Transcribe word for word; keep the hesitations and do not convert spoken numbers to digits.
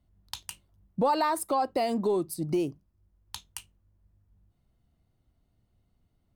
Bola score ten goals today.